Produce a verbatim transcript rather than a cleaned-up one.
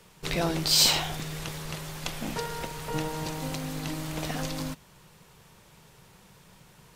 piąć.